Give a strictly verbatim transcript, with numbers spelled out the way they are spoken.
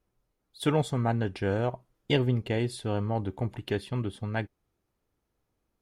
Selon son manager, Irving Case serait mort de complications de son accident.